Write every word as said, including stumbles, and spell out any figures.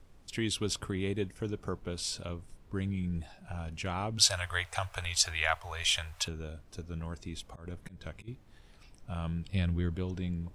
Industries was created for the purpose of bringing uh, jobs and a great company to the Appalachian, to the to the northeast part of Kentucky, um, and we're building